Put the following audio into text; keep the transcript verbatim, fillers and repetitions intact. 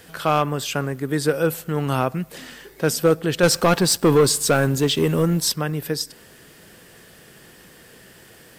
Chakra muss schon eine gewisse Öffnung haben, dass wirklich das Gottesbewusstsein sich in uns manifestiert.